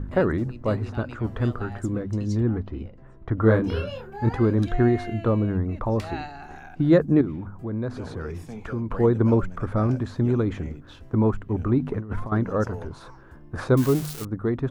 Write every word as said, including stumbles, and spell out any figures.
carried by his natural temper to magnanimity, to grandeur, and to an imperious and domineering policy, he yet knew, when necessary, to employ the most profound dissimulation, the most oblique and refined artifice, the semblance of the greatest